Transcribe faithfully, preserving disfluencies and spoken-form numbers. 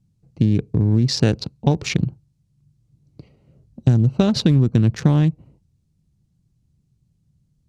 the reset option. And the first thing we're going to try